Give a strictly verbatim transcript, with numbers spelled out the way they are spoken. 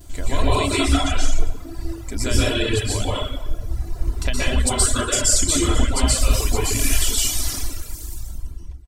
Okay, well, because that, that is what? ten points, or that's two hundred points of poison damage.